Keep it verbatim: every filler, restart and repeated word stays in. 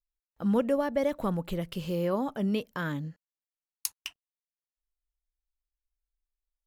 Mũndũ wa mbere kwamũkĩra kĩheo nĩ Anne.